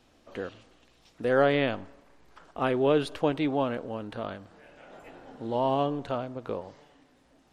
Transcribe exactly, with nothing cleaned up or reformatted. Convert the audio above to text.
There I am. I was twenty-one at one time, a long time ago.